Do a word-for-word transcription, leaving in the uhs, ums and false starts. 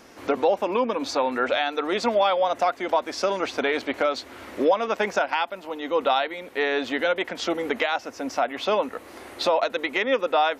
They're both aluminum cylinders, and the reason why I want to talk to you about these cylinders today is because one of the things that happens when you go diving is you're going to be consuming the gas that's inside your cylinder. So at the beginning of the dive,